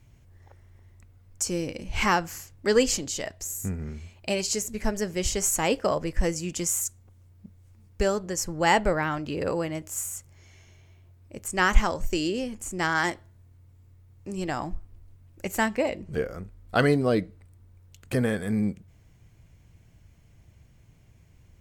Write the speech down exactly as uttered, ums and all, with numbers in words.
to have relationships. Mm-hmm. And it just becomes a vicious cycle because you just build this web around you, and it's it's not healthy. It's not, you know, it's not good. Yeah. I mean, like, can it, and